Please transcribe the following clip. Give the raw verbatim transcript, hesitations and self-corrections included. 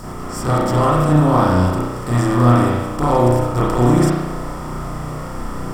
So Jonathan Wild is running both the police